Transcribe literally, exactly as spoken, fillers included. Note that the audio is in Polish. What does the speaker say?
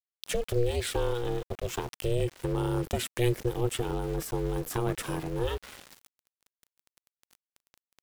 ciut mniejsze od uszatki, ma też piękne oczy, ale one są całe czarne.